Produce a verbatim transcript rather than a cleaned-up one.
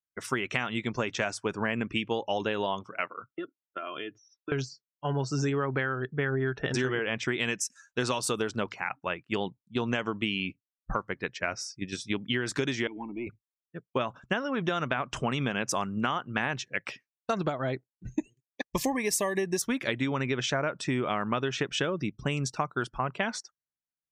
a free account, you can play chess with random people all day long forever. Yep. So it's there's almost zero bar- barrier to entry. Zero barrier to entry, and it's there's also there's no cap. Like you'll you'll never be perfect at chess. You just you'll, you're as good as you want to be. Yep. Well, now that we've done about twenty minutes on Not Magic, sounds about right. Before we get started this week, I do want to give a shout out to our mothership show, the Planestalkers podcast.